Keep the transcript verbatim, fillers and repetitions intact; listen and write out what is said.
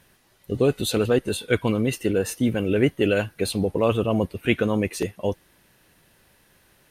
Ta toetus selles väites ökonomistile Stephen Levitile, kes on populaarse raamatu Freakonomicsi autor.